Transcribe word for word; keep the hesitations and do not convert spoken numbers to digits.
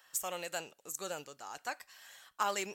stvarno jedan zgodan dodatak, ali